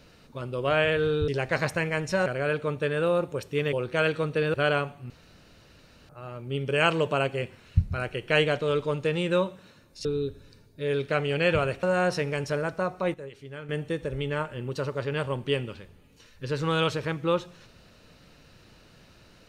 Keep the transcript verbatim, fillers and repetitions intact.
Cuando va el, si la caja está enganchada, cargar el contenedor, pues tiene que volcar el contenedor, a, a mimbrearlo para que, para que caiga todo el contenido. El, el camionero a descarga, se engancha en la tapa y, y finalmente termina en muchas ocasiones rompiéndose. Ese es uno de los ejemplos.